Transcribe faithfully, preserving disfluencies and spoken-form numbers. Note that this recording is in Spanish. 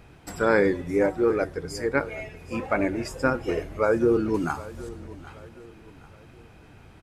Periodista del diario La Tercera y panelista de Radio Luna.